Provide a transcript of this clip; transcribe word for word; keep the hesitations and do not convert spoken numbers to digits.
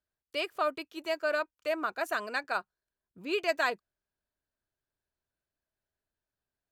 तेक फावटी कितें करप तें म्हाका सांगनाका. वीट येता आयकून.